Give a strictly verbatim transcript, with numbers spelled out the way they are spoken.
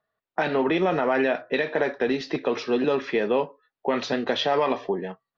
En obrir la navalla era característic el soroll del fiador quan s'encaixava la fulla.